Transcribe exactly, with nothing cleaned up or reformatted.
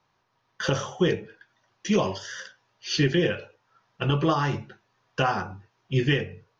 Cychwyn, diolch, llyfr, yn y blaen, dan, i ddim.